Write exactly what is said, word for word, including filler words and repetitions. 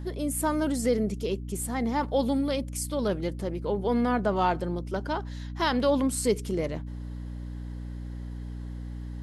İnsanlar üzerindeki etkisi, hani hem olumlu etkisi de olabilir tabii ki, o- onlar da vardır mutlaka, hem de olumsuz etkileri.